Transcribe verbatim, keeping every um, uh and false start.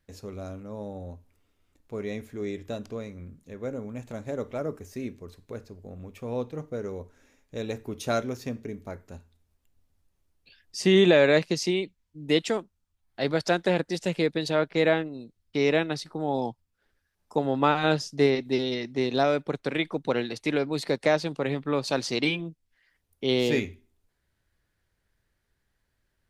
venezolano podría influir tanto en, eh, bueno, en un extranjero. Claro que sí, por supuesto, como muchos otros, pero el escucharlo siempre impacta. Sí, la verdad es que sí. De hecho, hay bastantes artistas que yo pensaba que eran, que eran así como, como más de, de, del lado de Puerto Rico por el estilo de música que hacen. Por ejemplo, Salserín. eh, Sí,